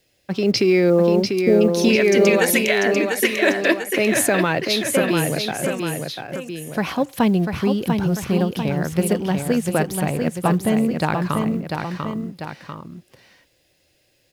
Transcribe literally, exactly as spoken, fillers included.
Talking to you. Talking to you. Thank you. We have to do this again. Do this again. Thanks so much. Thanks so much with us. So much with us. For help finding pre and postnatal care, visit Leslie's website at bumpin dot com.